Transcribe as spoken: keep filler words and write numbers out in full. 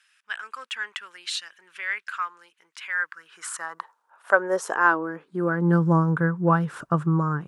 My uncle turned to Alicia, and very calmly and terribly he said, "From this hour you are no longer wife of mine."